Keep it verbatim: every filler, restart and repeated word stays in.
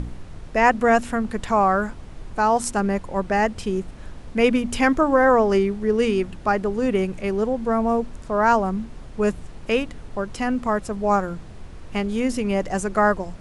Bad breath from catarrh, foul stomach, or bad teeth may be temporarily relieved by diluting a little bromochloralum with eight or ten parts of water and using it as a gargle.